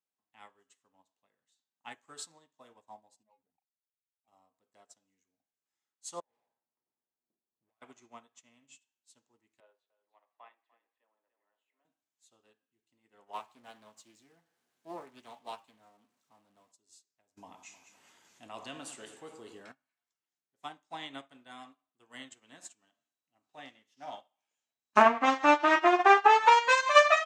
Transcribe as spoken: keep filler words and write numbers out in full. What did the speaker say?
average for most players. I personally play with almost no gun, uh, but that's unusual. So, why would you want it changed? Simply because you want to fine-tune the feeling of your instrument so that you can either lock in on notes easier or you don't lock in on, on the notes as, as much. And I'll demonstrate quickly here. If I'm playing up and down the range of an instrument, I'm playing each note.